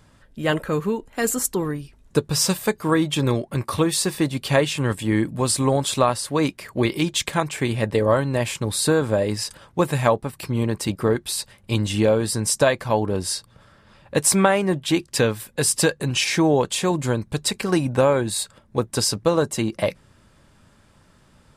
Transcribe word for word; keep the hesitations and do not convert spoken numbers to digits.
Jan Kohu has the story. The Pacific Regional Inclusive Education Review was launched last week, where each country had their own national surveys with the help of community groups, N G Os and stakeholders. Its main objective is to ensure children, particularly those with disability, act